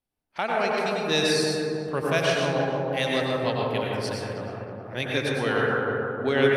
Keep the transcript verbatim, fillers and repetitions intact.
How do I keep this professional and let the public in at the same time? I think that's where where